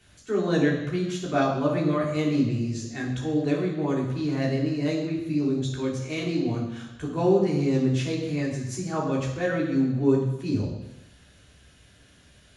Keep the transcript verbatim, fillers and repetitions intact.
Mister Leonard preached about loving our enemies and told everyone if he had any angry feelings towards anyone to go to him and shake hands and see how much better you would feel.